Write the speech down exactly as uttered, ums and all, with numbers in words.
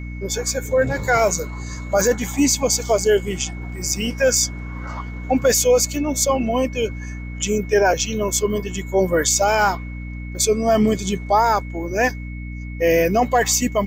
a não ser que você for na casa. Mas é difícil você fazer visitas com pessoas que não são muito de interagir, não são muito de conversar, a pessoa não é muito de papo, né? É, não participa